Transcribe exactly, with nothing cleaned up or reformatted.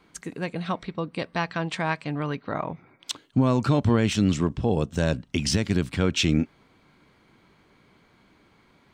that can help people get back on track and really grow? Well, corporations report that executive coaching